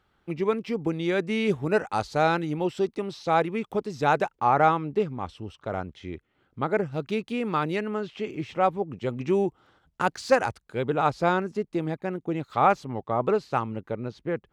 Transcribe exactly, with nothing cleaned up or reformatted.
موٗجوٗبن چھِ بُنیٲدی ہُنر آسان یِمو سۭتۍ تِم ساروٕے کھۄتہٕ زیادٕ آرام دہ محسوٗس کران چھِ، مگر حٔقیٖقی مانٮ۪ن منٛز چھِ اشرافیہُک جنگجوٗ اکثر اتھ قٲبِل آسان زِ تِم ہٮ۪کَن کُنہِ خاص مُقابلہٕ سامنہٕ کرنس پٮ۪ٹھ۔